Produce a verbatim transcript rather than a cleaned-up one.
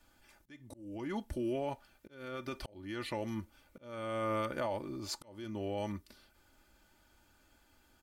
Det går jo på eh, detaljer som, eh, ja, skal vi nå